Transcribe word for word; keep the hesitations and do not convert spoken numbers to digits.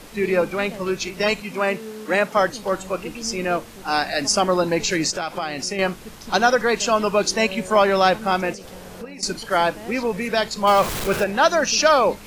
studio. Dwayne Colucci, thank you, Dwayne. Rampart Sportsbook and Casino uh, and Summerlin. Make sure you stop by and see him. Another great show in the books. Thank you for all your live comments. Please subscribe. We will be back tomorrow with another show